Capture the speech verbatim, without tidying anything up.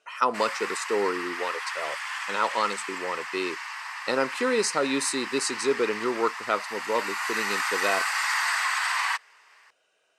how much of the story we want to tell and how honest we want to be. And I'm curious how you see this exhibit and your work perhaps more broadly fitting into that